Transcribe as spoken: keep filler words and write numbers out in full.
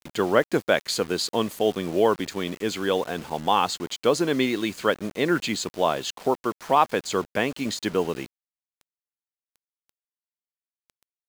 direct effects of this unfolding war between Israel and Hamas, which doesn't immediately threaten energy supplies, corporate profits, or banking stability.